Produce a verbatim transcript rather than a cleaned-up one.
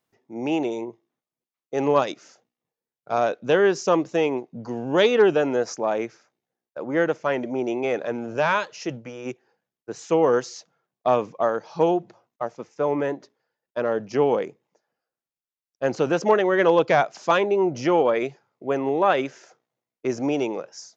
meaning in life. Uh, there is something greater than this life that we are to find meaning in, and that should be the source of our hope, our fulfillment, and our joy. And so this morning we're going to look at finding joy when life is meaningless.